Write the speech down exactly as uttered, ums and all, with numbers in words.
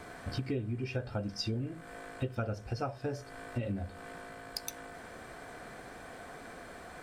antike jüdischer Traditionen, etwa das Pessachfest, erinnert.